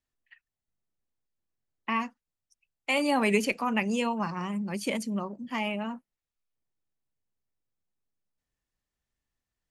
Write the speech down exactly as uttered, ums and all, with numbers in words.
À, ê, nhưng mà mấy đứa trẻ con đáng yêu mà nói chuyện chúng nó cũng hay đó.